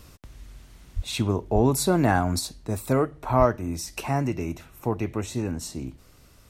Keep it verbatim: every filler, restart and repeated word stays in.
She will also announce the third party's candidate for the presidency.